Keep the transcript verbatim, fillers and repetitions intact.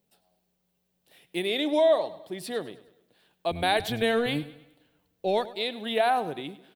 In any world, please hear me, imaginary or in reality,